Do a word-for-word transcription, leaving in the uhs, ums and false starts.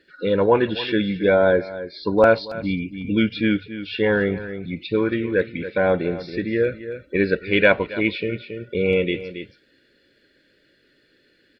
and I wanted to show you guys Celeste, the Bluetooth sharing utility that can be found in Cydia. It is a paid application, and it's